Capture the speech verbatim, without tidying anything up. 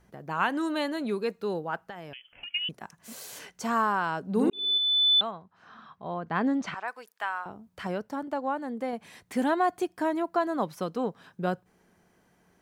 나눔에는 요게 또 왔다예요. 자, 논 어, 나는 잘하고 있다. 다이어트 한다고 하는데 드라마틱한 효과는 없어도 몇